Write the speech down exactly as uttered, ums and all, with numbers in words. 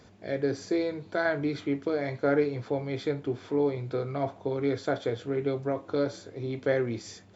at the same time these people encourage information to flow into North Korea such as radio broadcast he parries